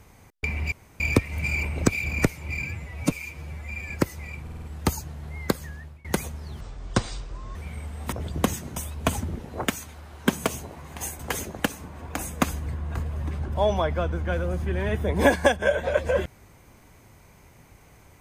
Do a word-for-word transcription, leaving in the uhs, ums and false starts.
Oh my god, this guy doesn't feel anything.